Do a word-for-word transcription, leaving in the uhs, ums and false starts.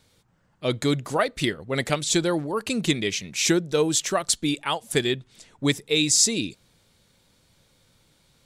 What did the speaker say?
a good gripe here when it comes to their working conditions. Should those trucks be outfitted with A C?